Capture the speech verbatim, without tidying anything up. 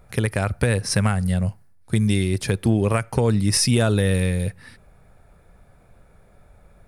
che le carpe se magnano, quindi cioè tu raccogli sia le